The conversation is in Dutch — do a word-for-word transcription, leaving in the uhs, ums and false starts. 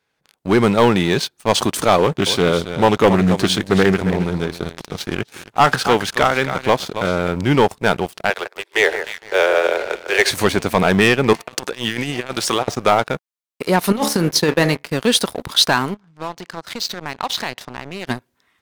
women only is. Vastgoed vrouwen. Dus uh, mannen komen er nu tussen. Ik ben de enige man in deze serie. Aangeschoven is Karin de Klas. Uh, nu nog, nou, dat hoeft eigenlijk niet meer. Uh, directievoorzitter van IJmeren. Tot, tot één juni, ja, dus de laatste dagen. Ja, vanochtend ben ik rustig opgestaan. Want ik had gisteren mijn afscheid van IJmeren.